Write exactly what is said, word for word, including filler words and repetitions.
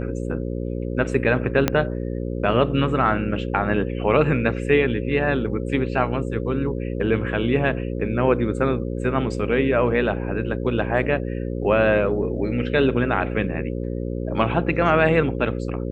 بس نفس الكلام في تالتة، بغض النظر عن المش... عن الحوارات النفسية اللي فيها اللي بتصيب الشعب المصري كله، اللي مخليها ان هو دي سنة سنة مصرية او هي اللي هتحدد لك كل حاجة و... و- والمشكلة اللي كلنا عارفينها دي. مرحلة الجامعة بقى هي المختلفة الصراحة.